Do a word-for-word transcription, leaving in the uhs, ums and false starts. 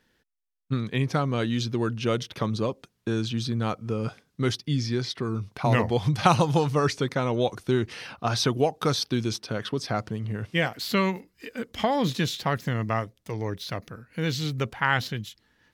Anytime uh, usually the word judged comes up is usually not the most easiest or palatable, no. palatable verse to kind of walk through. Uh, so walk us through this text. What's happening here? Yeah, so Paul's just talked to them about the Lord's Supper. And this is the passage